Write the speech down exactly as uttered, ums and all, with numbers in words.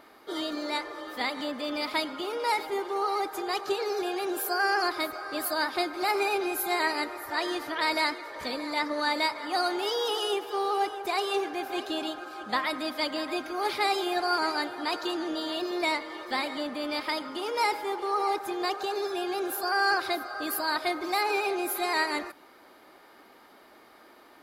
ولا فاقدنا حق مثبوت ما كل من صاحب يصاحب له إنسان خايف على خله ولا يوم يفوت تايه بفكري بعد فقدك وحيران ما كني إلا فاقدنا حق مثبوت ما كل من صاحب يصاحب له إنسان